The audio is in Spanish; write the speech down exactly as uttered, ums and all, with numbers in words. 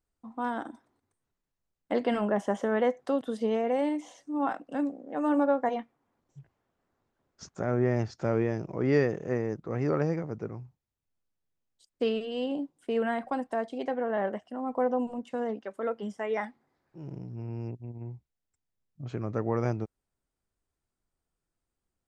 Joa, el que nunca se hace ver eres tú, tú sí eres... joa, no, yo mejor me quedo callada. Está bien, está bien. Oye, eh, ¿tú has ido al eje cafetero? Sí, fui una vez cuando estaba chiquita, pero la verdad es que no me acuerdo mucho de qué fue lo que hice allá. Mm, no, si no te acuerdas, entonces